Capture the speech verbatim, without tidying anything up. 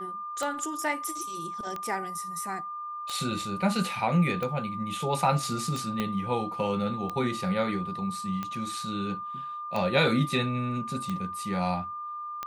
专注在自己和家人身上。是是，但是长远的话，你你说三十四十年以后，可能我会想要有的东西就是，呃，要有一间自己的家，